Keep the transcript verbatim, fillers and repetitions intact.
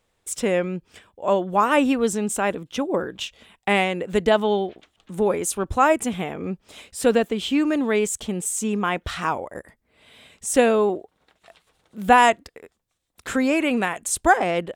him uh, why he was inside of George, and the devil voice replied to him, so that the human race can see my power. So that creating that spread